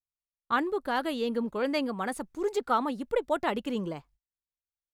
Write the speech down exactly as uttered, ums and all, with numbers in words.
அன்புக்காக ஏங்கும் குழந்தைங்க மனச புரிஞ்சுக்காம இப்படி போட்டு அடிக்கறீங்களே.